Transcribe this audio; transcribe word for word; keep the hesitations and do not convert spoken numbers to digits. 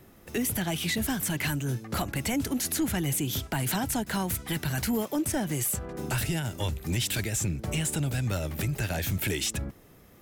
Österreichische Fahrzeughandel. Kompetent und zuverlässig bei Fahrzeugkauf, Reparatur und Service. Ach ja, und nicht vergessen, erster November Winterreifenpflicht.